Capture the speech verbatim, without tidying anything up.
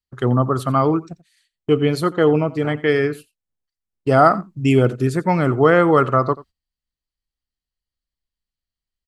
que una persona adulta. Yo pienso que uno tiene que es ya divertirse con el juego, el rato